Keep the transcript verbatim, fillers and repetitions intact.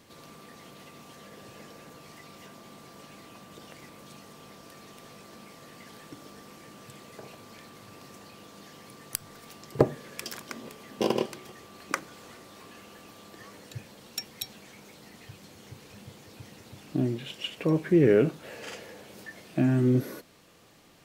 And just stop here and